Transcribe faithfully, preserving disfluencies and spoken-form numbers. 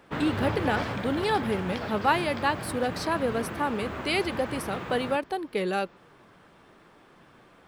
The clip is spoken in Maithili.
ई घटना दुनिया भरिमे हवाई अड्डाक सुरक्षा व्यवस्थामे तेज गतिसँ परिवर्तन कयलक।